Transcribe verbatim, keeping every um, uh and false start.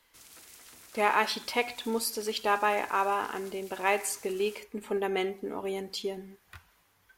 Der Architekt musste sich dabei aber an den bereits gelegten Fundamenten orientieren.